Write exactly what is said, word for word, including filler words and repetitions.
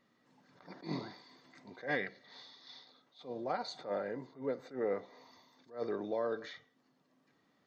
Okay, so last time we went through a rather large